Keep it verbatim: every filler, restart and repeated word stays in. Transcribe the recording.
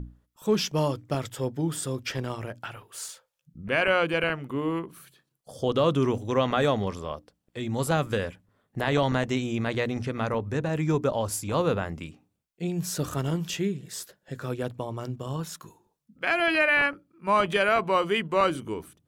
خوش باد بر تو بوس و کنار عروس. برادرم گفت خدا دروغگو را میامرزاد. ای مزور، نیامده ای مگر اینکه مرا ببری و به آسیا ببندی؟ این سخنان چیست؟ حکایت با من بازگو. برادرم ماجرا با وی باز گفت.